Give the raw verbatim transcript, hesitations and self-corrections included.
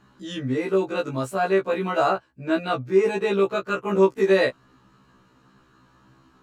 ಈ ಮೇಲೋಗ್ರದ್ ಮಸಾಲೆ ಪರಿಮಳ ನನ್ನ ಬೇರೆದೇ ಲೋಕಕ್ ಕರ್ಕೊಂಡ್ ಹೋಗ್ತಿದೆ.